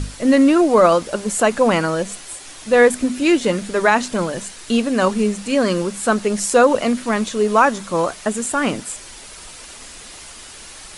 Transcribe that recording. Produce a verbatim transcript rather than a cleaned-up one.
In the new world of the psychoanalysts, there is confusion for the rationalist, even though he is dealing with something so inferentially logical as a science.